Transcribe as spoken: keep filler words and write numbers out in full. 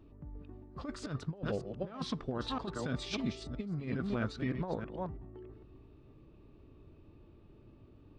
ClickSense Mobile now supports ClickSense Sheets in native landscape mode.